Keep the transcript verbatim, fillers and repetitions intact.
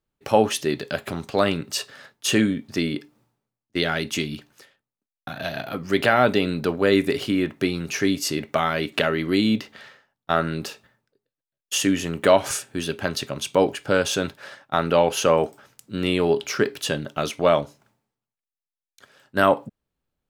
posted a complaint to the the I G uh, regarding the way that he had been treated by Gary Reid and Susan Gough, who's a Pentagon spokesperson, and also Neil Tripton as well. Now,